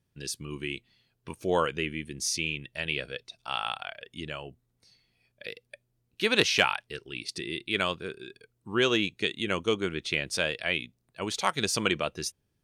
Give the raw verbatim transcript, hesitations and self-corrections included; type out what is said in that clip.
in this movie before they've even seen any of it. Uh, you know, give it a shot at least. It, you know, really, you know, go give it a chance. I, I, I was talking to somebody about this